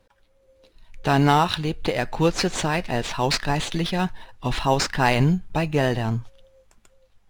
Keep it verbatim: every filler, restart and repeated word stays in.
Danach lebte er kurze Zeit als Hausgeistlicher auf Haus Caen bei Geldern.